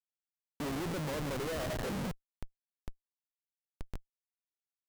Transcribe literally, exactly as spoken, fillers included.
ये तो बहुत बढ़िया है।